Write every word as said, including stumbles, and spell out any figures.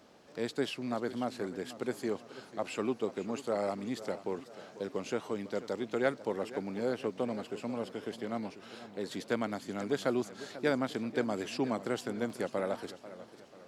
Este es una vez más el desprecio absoluto que muestra la ministra por el Consejo Interterritorial, por las comunidades autónomas que somos las que gestionamos el Sistema Nacional de Salud y además en un tema de suma trascendencia para la gestión